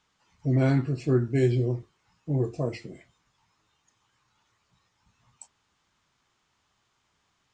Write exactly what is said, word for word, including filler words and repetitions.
The man preferred basil over parsley.